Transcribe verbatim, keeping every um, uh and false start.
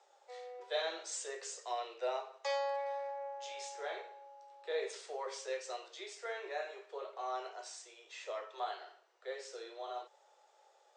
then six on the G string. Okay, it's four, six on the G string, and you put on a C sharp minor. Okay, so you want to